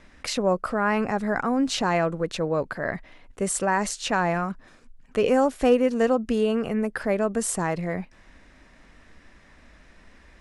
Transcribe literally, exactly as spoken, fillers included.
actual crying of her own child which awoke her, this last child, the ill-fated little being in the cradle beside her.